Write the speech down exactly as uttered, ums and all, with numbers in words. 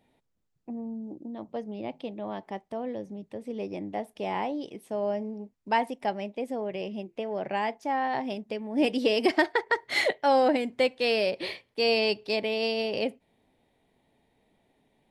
Mm, No, pues mira que no, acá todos los mitos y leyendas que hay son básicamente sobre gente borracha, gente mujeriega o gente que, que quiere